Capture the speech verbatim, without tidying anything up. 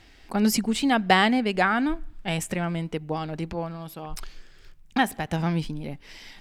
Quando si cucina bene, vegano, è estremamente buono. Tipo, non lo so... Aspetta, fammi finire.